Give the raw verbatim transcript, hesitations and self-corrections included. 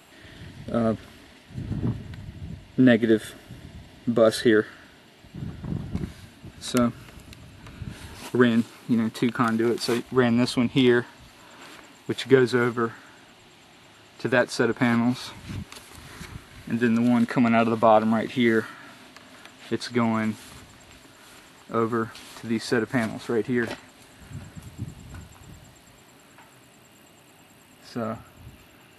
uh, negative bus here. So ran, you know, two conduits. So ran this one here, which goes over to that set of panels, and then the one coming out of the bottom right here, it's going over to these set of panels right here. So